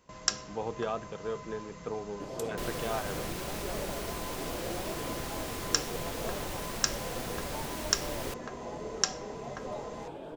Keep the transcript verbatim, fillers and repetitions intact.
बहुत याद कर रहे हो अपने मित्रों को, तो ऐसा क्या है भाई?